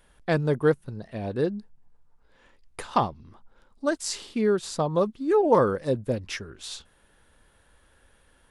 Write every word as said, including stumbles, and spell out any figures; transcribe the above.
And the Gryphon added, "Come, let's hear some of your adventures."